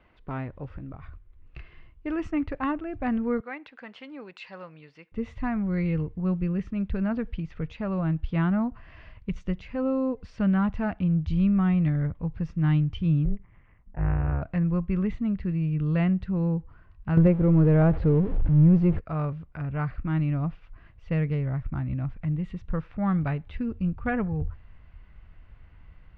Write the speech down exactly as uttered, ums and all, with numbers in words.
by Offenbach. You're listening to Adlib, and we're going to continue with cello music. This time we'll, we'll be listening to another piece for cello and piano. It's the Cello Sonata in G minor, opus nineteen, uh, and we'll be listening to the Lento Allegro Moderato, music of uh, Rachmaninoff, Sergei Rachmaninoff, and this is performed by two incredible